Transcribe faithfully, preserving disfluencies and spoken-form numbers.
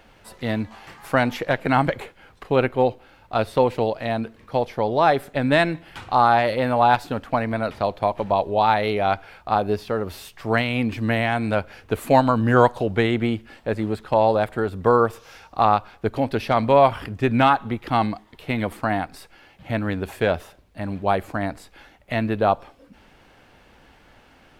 in French economic, political, uh, social, and cultural life. And then uh, in the last you know, twenty minutes, I'll talk about why uh, uh, this sort of strange man, the, the former miracle baby, as he was called after his birth, uh, the Comte de Chambord, did not become King of France, Henry the Fifth, and why France ended up